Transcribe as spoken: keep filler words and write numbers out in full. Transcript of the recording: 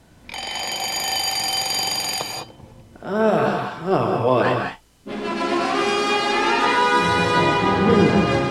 Ah, oh boy.